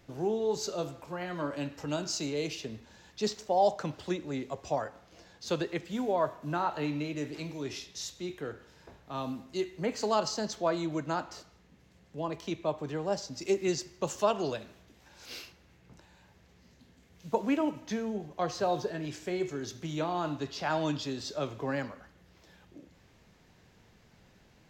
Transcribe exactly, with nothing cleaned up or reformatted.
rules of grammar and pronunciation just fall completely apart. So that if you are not a native English speaker, um, it makes a lot of sense why you would not want to keep up with your lessons. It is befuddling. But we don't do ourselves any favors beyond the challenges of grammar.